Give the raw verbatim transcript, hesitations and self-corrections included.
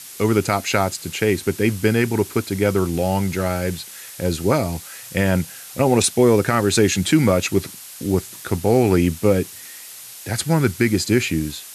over-the-top shots to chase, but they've been able to put together long drives as well. And I don't want to spoil the conversation too much with with Kaboly, but that's one of the biggest issues